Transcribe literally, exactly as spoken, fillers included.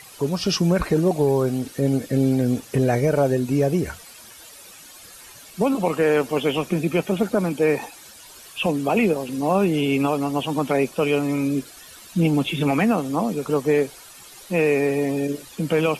¿cómo se sumerge luego en, en, en, en la guerra del día a día? Bueno, porque pues esos principios perfectamente son válidos, ¿no? Y no, no, no son contradictorios ni, ni muchísimo menos, ¿no? Yo creo que eh, siempre los